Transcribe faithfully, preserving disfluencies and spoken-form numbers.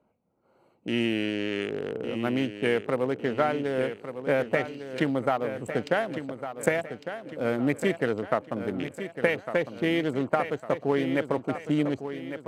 І, на мій превеликий жаль, те, з чим ми зараз зустрічаємося, це не тільки результат пандемії, це ще й результат ось такої непрофесійності